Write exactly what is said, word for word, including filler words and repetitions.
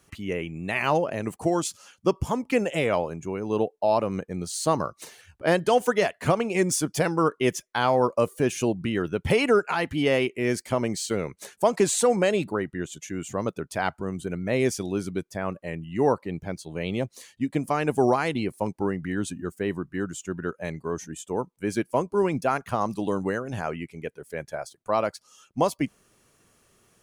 P A now. And of course, the pumpkin ale. Enjoy a little autumn in the summer. And don't forget, coming in September, it's our official beer. The Pay Dirt I P A is coming soon. Funk has so many great beers to choose from at their tap rooms in Emmaus, Elizabethtown, and York in Pennsylvania. You can find a variety of Funk Brewing beers at your favorite beer distributor and grocery store. Visit funk brewing dot com to learn where and how you can get their fantastic products. Must be